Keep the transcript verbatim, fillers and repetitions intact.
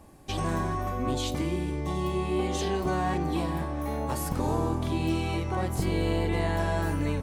Мечты и желания, осколки потеряны.